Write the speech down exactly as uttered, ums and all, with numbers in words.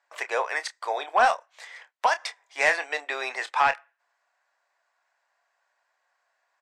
month ago, and it's going well. But he hasn't been doing his podcast